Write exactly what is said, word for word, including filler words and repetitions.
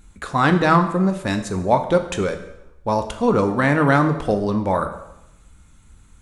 climbed down from the fence and walked up to it, while Toto ran around the pole and barked.